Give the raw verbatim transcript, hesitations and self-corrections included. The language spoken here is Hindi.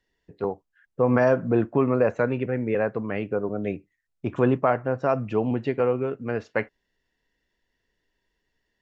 तो तो मैं बिल्कुल मतलब ऐसा नहीं कि भाई मेरा है तो मैं ही करूंगा, नहीं। इक्वली पार्टनर से आप जो मुझे करोगे मैं रिस्पेक्ट